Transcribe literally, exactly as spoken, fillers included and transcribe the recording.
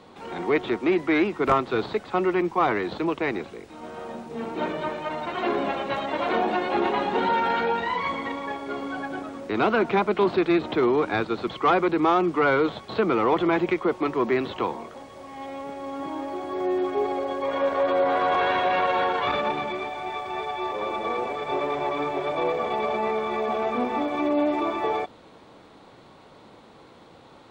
and which, if need be, could answer six hundred inquiries simultaneously. In other capital cities, too, as the subscriber demand grows, similar automatic equipment will be installed.